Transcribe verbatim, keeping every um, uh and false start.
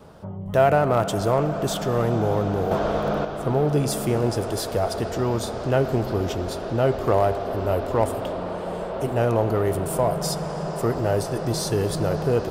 Dada marches on, destroying more and more. From all these feelings of disgust, it draws no conclusions, no pride and no profit. It no longer even fights, for it knows that this serves no purpose.